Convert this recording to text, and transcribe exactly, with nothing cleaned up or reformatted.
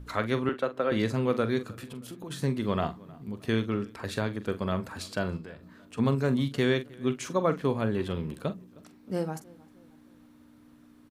가계부를 짰다가 예상과 다르게 급히 좀 쓸 곳이 생기거나 뭐 계획을 다시 하게 되거나 하면 다시 짜는데 조만간 이 계획을 추가 발표할 예정입니까? 네, 맞습니다.